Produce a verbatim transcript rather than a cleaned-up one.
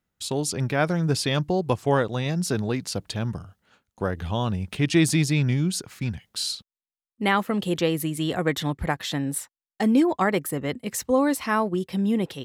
capsules and gathering the sample before it lands in late September. Greg Hawney, K J Z Z News, Phoenix. Now from K J Z Z Original Productions. A new art exhibit explores how we communicate